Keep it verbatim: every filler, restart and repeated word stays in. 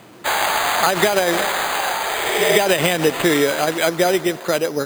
I've got to, I've got to hand it to you. I've, I've got to give credit where